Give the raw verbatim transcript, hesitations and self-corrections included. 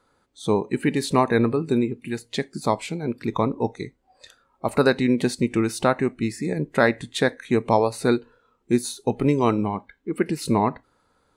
So if it is not enabled, then you have to just check this option and click on OK. After that, you just need to restart your P C and try to check your PowerShell is opening or not. If it is not,